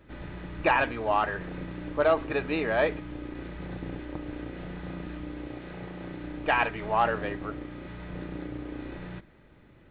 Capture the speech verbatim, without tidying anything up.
Gotta be water. What else could it be, right? Gotta be water vapor.